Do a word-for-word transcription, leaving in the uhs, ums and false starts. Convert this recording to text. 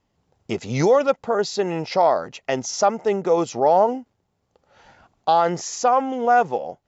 If you're the person in charge and something goes wrong, on some level,